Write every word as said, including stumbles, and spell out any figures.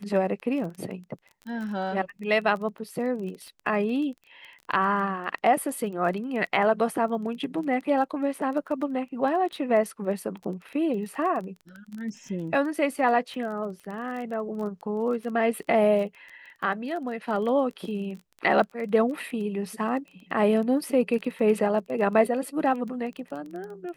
mas eu era criança ainda. E Aham. ela me levava para o serviço. Aí, a essa senhorinha, ela gostava muito de boneca e ela conversava com a boneca igual ela estivesse conversando com o filho, sabe? Ah, sim. Eu não sei se ela tinha Alzheimer, alguma coisa, mas é, a minha mãe falou que ela perdeu um filho, sabe? Aí eu não sei o que que fez ela pegar, mas ela segurava a boneca e falava, não, meu